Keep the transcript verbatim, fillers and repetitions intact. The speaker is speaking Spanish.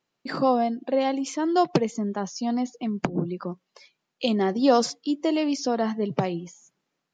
Joven realizando presentaciones en público, en radios y televisoras del país.